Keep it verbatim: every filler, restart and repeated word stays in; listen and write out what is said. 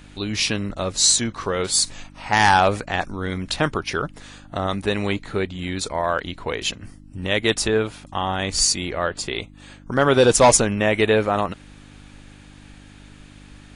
solution of sucrose have at room temperature, um, then we could use our equation. Negative I C R T. Remember that it's also negative. I don't know.